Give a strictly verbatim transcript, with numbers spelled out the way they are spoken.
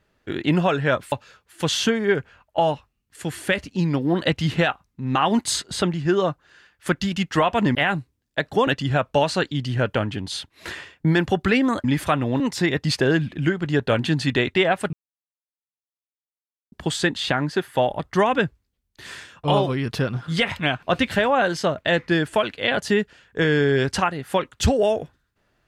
indhold her, for at forsøge at få fat i nogle af de her mounts, som de hedder, fordi de dropper nem er af grund af de her bosser i de her dungeons. Men problemet lige fra nogen til, at de stadig løber de her dungeons i dag, det er for procent chance for at droppe. Åh, oh, hvor irriterende. Ja, ja, og det kræver altså, at øh, folk er til, øh, tager det folk to år